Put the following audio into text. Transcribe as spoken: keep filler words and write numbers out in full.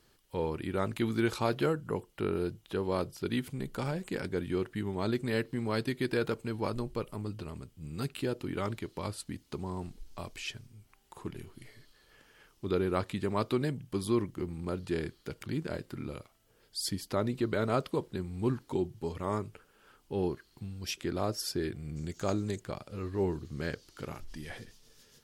और ईरान के वज़ीर ख़ारजा डॉक्टर जवाद ज़रीफ ने कहा है कि अगर यूरोपीय ममालिक ने एटमी मुआहदे के तहत अपने वादों पर अमल दरामद न किया तो ईरान के पास भी तमाम ऑप्शन खुले हुए हैं। उधर इराकी जमातों ने बुजुर्ग मर्जे तकलीद आयतुल्लाह सिस्तानी के बयानात को अपने मुल्क को बहरान और मुश्किलात से निकालने का रोड मैप करार दिया है।